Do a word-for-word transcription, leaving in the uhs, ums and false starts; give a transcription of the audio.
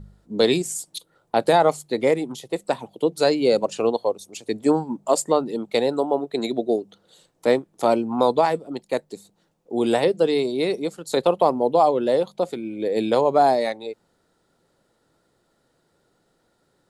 باريس هتعرف تجاري، مش هتفتح الخطوط زي برشلونة خالص، مش هتديهم اصلا امكانيه ان هم ممكن يجيبوا جول، فاهم؟ فالموضوع هيبقى متكتف، واللي هيقدر ي- يفرض سيطرته على الموضوع او اللي هيخطف ال- اللي هو بقى يعني